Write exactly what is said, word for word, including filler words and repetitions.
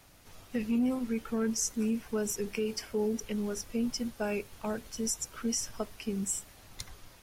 The vinyl record sleeve was a gatefold and was painted by artist Chris Hopkins.